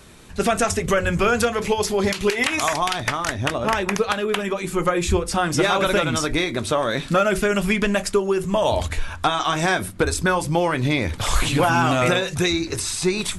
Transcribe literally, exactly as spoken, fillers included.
The fantastic Brendan Burns. Round of applause for him, please. Oh, hi, hi, hello. Hi, we've, I know we've only got you for a very short time, so yeah, I've got to go to another gig, I'm sorry. No, no, fair enough. Have you been next door with Mark? Uh, I have, but it smells more in here. Oh, wow. No. The, the seat